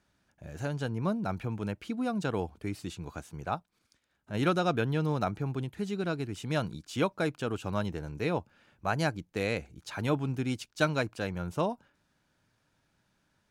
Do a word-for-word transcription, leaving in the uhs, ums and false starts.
사연자님은 남편분의 피부양자로 돼 있으신 것 같습니다. 이러다가 몇 년 후 남편분이 퇴직을 하게 되시면 이 지역가입자로 전환이 되는데요. 만약 이때 자녀분들이 직장가입자이면서